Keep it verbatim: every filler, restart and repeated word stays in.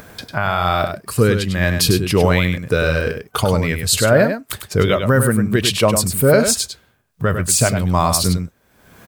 uh, clergyman to join the colony of Australia. So we've got Reverend Richard Johnson first, Reverend Samuel Marsden,